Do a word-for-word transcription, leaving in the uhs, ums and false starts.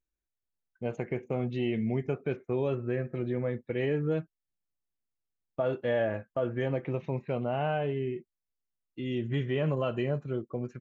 nessa questão de muitas pessoas dentro de uma empresa fa- é, fazendo aquilo funcionar e, e vivendo lá dentro como se